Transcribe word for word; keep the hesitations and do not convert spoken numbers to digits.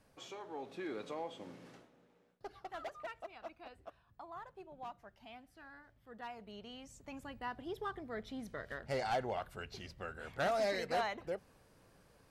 Several too. That's awesome. Now this cracks me up because a lot of people walk for cancer, for diabetes, things like that, but he's walking for a cheeseburger. Hey, I'd walk for a cheeseburger. Apparently, I, they're, they're